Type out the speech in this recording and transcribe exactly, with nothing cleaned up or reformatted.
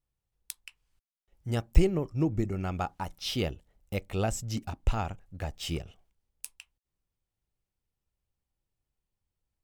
Nyathino nobedo namba achiel e klas ji apar gachiel.